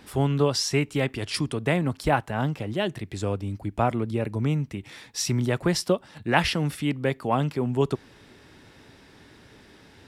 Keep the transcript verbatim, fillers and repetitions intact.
fondo, se ti è piaciuto, dai un'occhiata anche agli altri episodi in cui parlo di argomenti simili a questo, lascia un feedback o anche un voto